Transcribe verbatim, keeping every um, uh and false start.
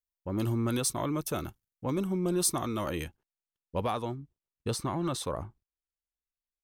ومنهم من يصنع المتانة، ومنهم من يصنع النوعية، وبعضهم يصنعون السرعة.